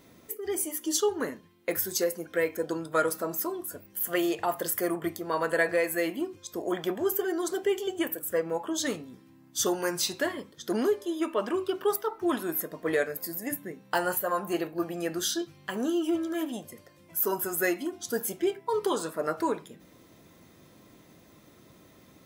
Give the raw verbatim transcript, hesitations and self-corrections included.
Российский шоумен, экс-участник проекта «Дом-два. Ростом Солнца», в своей авторской рубрике «Мама дорогая» заявил, что Ольге Бузовой нужно приглядеться к своему окружению. Шоумен считает, что многие ее подруги просто пользуются популярностью звезды, а на самом деле в глубине души они ее ненавидят. Солнцев заявил, что теперь он тоже фанат Ольги.